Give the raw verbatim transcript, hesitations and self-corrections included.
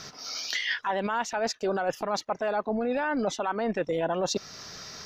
Además, sabes que una vez formas parte de la comunidad, no solamente te llegarán los